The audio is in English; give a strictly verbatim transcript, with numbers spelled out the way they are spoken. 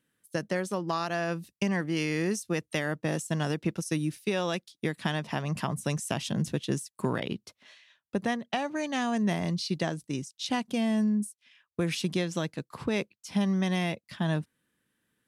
that there's a lot of interviews with therapists and other people. So you feel like you're kind of having counseling sessions, which is great. But then every now and then she does these check-ins where she gives like a quick ten minute kind of